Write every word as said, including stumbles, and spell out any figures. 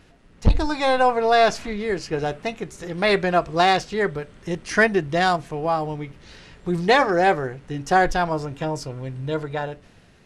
Take a look at it over the last few years, because I think it's it may have been up last year, but it trended down for a while. When we we've never ever the entire time I was on council, we never got it